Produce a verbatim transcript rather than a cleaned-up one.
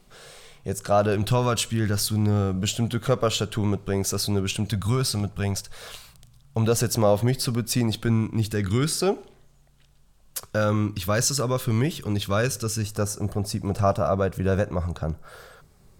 jetzt gerade im Torwartspiel, dass du eine bestimmte Körperstatur mitbringst, dass du eine bestimmte Größe mitbringst. Um das jetzt mal auf mich zu beziehen, ich bin nicht der Größte. Ähm, ich weiß es aber für mich und ich weiß, dass ich das im Prinzip mit harter Arbeit wieder wettmachen kann.